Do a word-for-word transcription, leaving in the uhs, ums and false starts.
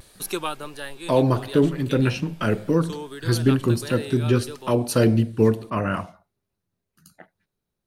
Al Maktoum International Airport has been constructed just outside the port area.